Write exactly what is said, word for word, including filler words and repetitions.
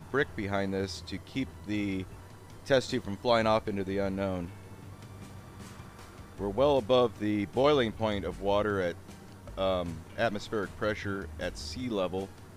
brick behind this to keep the test tube from flying off into the unknown. We're well above the boiling point of water at um, atmospheric pressure at sea level,